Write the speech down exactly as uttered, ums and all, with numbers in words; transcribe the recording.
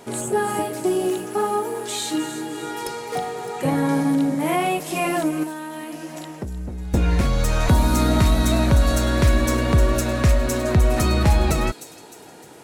It's like the ocean, gonna make you mine.